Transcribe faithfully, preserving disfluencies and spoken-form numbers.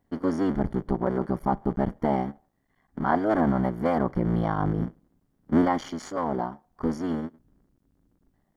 così per tutto quello che ho fatto per te. Ma allora non è vero che mi ami. Mi lasci sola, così?